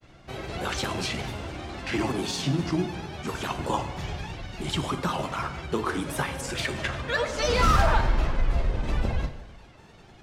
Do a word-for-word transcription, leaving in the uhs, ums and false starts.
要相信，只要你心中有阳光，你就会到哪儿都可以再次生长。